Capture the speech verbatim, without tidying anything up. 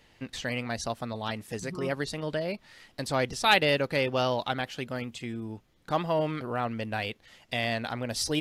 straining myself on the line physically mm-hmm. every single day. And so I decided, okay, well, I'm actually going to come home around midnight and I'm going to sleep